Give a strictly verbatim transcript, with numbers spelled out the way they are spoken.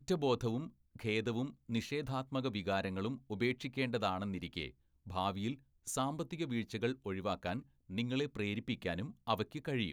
കുറ്റബോധവും ഖേദവും നിഷേധാത്മക വികാരങ്ങളും ഉപേക്ഷിക്കേണ്ടതാണെന്നിരിക്കെ, ഭാവിയിൽ സാമ്പത്തിക വീഴ്ചകൾ ഒഴിവാക്കാൻ നിങ്ങളെ പ്രേരിപ്പിക്കാനും അവയ്ക്ക് കഴിയും.